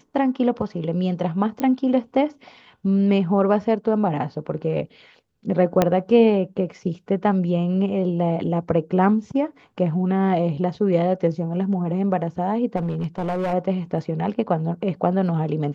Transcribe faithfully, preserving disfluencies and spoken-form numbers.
tranquilo posible. Mientras más tranquilo estés, mejor va a ser tu embarazo, porque recuerda que, que existe también el- la, la preeclampsia, que es una, es la subida de tensión en las mujeres embarazadas, y también está la diabetes gestacional, que cuando, es cuando nos alimentamos